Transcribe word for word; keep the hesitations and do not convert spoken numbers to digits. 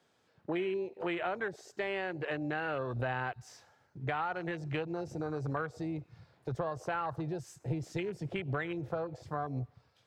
We, we understand and know that God in his goodness and in his mercy to twelve South, he just he seems to keep bringing folks from